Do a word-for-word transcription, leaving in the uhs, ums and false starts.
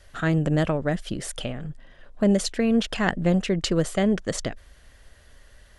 behind the metal refuse can when the strange cat ventured to ascend the step.